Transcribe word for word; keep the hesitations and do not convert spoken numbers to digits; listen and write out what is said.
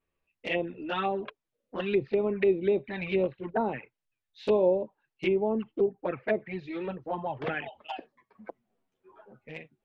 and now only seven days left and he has to die. So he wants to perfect his human form of life. Okay.